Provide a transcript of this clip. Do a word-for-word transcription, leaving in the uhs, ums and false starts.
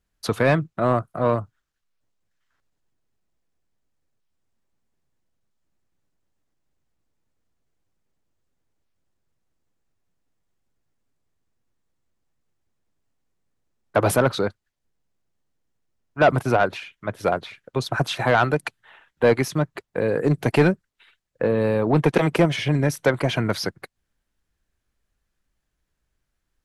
فاهم؟ اه اه. طب هسألك سؤال. لا ما تزعلش ما تزعلش، بص ما حدش ليه حاجه عندك، ده جسمك، آه انت كده، آه وانت بتعمل كده مش عشان الناس، بتعمل كده عشان نفسك.